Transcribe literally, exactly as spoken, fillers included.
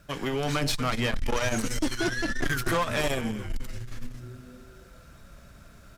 We won't mention that yet, but um, we've got um,